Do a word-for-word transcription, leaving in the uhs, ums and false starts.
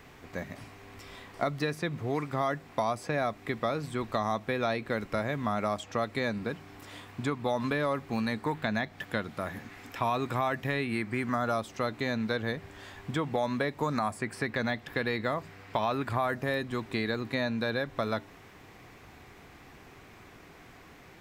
होते हैं। अब जैसे भोर घाट पास है आपके पास, जो कहाँ पे लाई करता है, महाराष्ट्र के अंदर, जो बॉम्बे और पुणे को कनेक्ट करता है। थाल घाट है, ये भी महाराष्ट्र के अंदर है, जो बॉम्बे को नासिक से कनेक्ट करेगा। पाल घाट है जो केरल के अंदर है, पलक